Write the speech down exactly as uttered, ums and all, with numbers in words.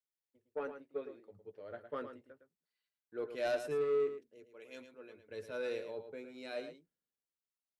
cuánticos y computadoras cuánticas. Lo que hace, eh, por ejemplo, la empresa de OpenAI